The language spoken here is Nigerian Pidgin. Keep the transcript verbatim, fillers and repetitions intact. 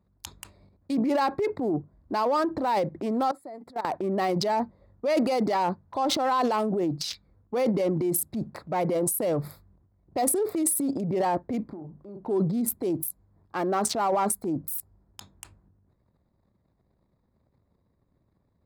Ebira pipo na one tribe in north-central in Naija wey get their cultural language wey dem dey speak by themselves. Person fit see Ebira pipo in Kogi State and Nasarawa State.